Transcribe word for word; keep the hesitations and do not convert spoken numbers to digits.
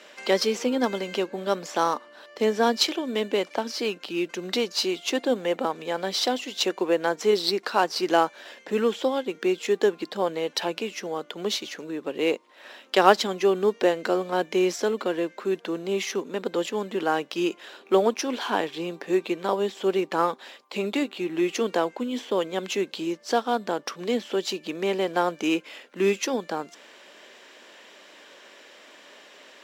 Gaji singing amalinke gungamsa. Tenzan chilo membe taksi gi dumdeji chudo mebam yana shashu chekube naze rikaji la pilu soarik be chudab gitone tagi chungwa tumushi chungu bare. Kya changjo nu bengal nga de salgare kuidu neshu meba dochwondu la gi longchul ha rin pyogi nawe sori dang tengdu gi luijung dang kuni so nyamju gi tsagan dang tumne sochi gi mele nang di luijung dang